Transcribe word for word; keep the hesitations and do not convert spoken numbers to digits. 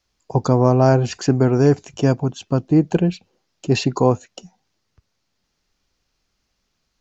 Ο καβαλάρης ξεμπερδεύτηκε από τις πατήτρες και σηκώθηκε.